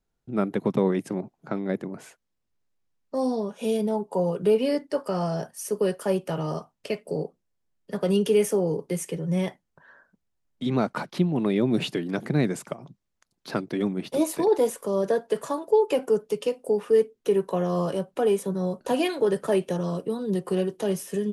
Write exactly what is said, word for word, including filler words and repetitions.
なんてことをいつも考えてます。ああ、へえ、なんか、レビューとかすごい書いたら結構、なんか人気出そうですけどね。今、書き物読む人いなくないですか？ちゃんと読む人っえ、て。そうですか。だって観光客って結構増えてるから、やっぱりその多言語で書いたら読んでくれたりする